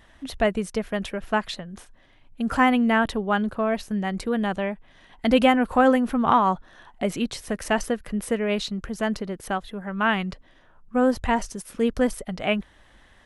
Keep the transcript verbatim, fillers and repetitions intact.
by these different reflections, inclining now to one course and then to another, and again recoiling from all, as each successive consideration presented itself to her mind, Rose passed a sleepless and anxious